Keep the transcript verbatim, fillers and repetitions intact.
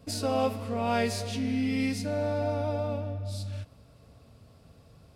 of Christ Jesus.